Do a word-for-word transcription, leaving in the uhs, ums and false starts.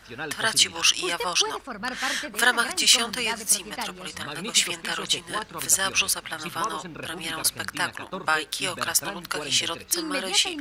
Racibórz i Jaworzno. W ramach dziesiątej edycji Metropolitalnego Święta Rodziny w Zabrzu zaplanowano premierę spektaklu Bajki o krasnoludkach i sierotce Marysi.